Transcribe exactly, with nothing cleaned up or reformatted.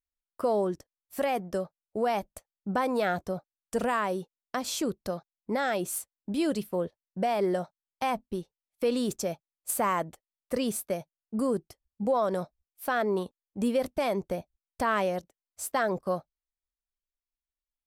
cold, freddo, wet, bagnato, dry, asciutto, nice, beautiful, bello, happy, felice, sad, triste, good, buono, funny, divertente, tired, stanco.